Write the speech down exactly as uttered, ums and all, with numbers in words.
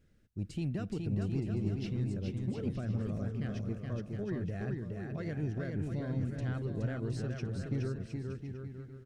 We teamed up with the movie to give you a chance at a twenty-five hundred dollar cash gift card for your dad. All you gotta do is grab your phone, tablet, whatever, set up your computer.